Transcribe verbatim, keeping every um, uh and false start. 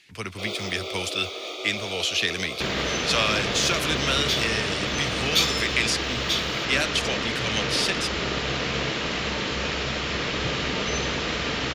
på det på videoen, vi har postet inde på vores sociale medier. Så øh, sørg for lidt mad. Øh, vi håber, du vil elske den. Jeg tror, vi kommer selv